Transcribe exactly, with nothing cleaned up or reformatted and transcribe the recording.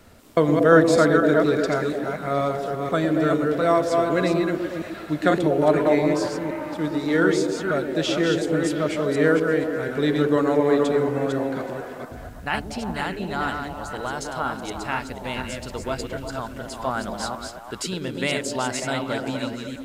I'm very excited that the Attack uh, playing during the playoffs are winning. We come to a lot of games through the years, but this year it's been a special year. I believe they're going all the way to the Memorial Cup. nineteen ninety-nine was the last time the Attack advanced to the Western Conference Finals. The team advanced last night by beating